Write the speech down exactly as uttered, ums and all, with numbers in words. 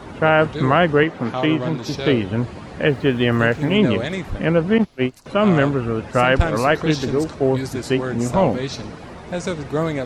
Tribes migrate from season to season, as did the American Indian, and eventually some uh, members of the tribe are likely to go forth to seek new homes. As I was growing up